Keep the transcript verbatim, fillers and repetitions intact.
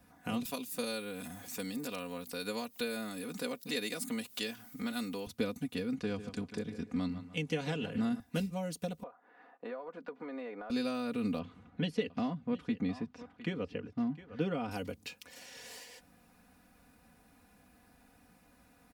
Ja. I alla fall för, för min del har det varit det. Det har varit, jag vet inte, jag har varit ledig ganska mycket, men ändå spelat mycket. Jag vet inte hur jag har fått ihop det riktigt. Men... Inte jag heller. Nej. Men vad har du spelat på? Jag har varit ute på min egna lilla runda. Mysigt? Ja, det har varit skitmysigt. Ja. Gud vad trevligt. Ja. Du då, Herbert?